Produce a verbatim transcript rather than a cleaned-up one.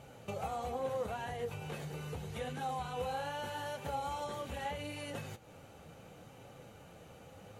Alright, you know I work all day.